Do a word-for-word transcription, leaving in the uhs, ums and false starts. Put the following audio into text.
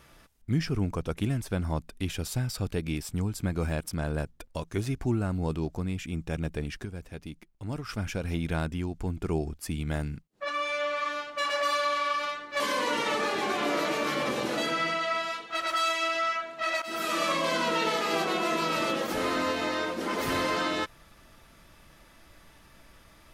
Műsorunkat a kilencvenhat és a száz hat egész nyolc megahertz mellett a középhullámú adókon és interneten is követhetik a marosvásárhelyi rádió pont ro címen.